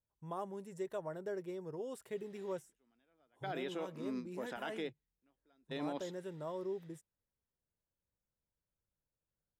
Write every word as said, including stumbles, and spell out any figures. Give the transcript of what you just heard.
मां मुंहिंजी जेका वणंदड़ गेम रोज़ खेॾींदी हुअसि, हुन उहा गेम ॿीहर ठाही। मां त इन जो नओं रूप ॾिसी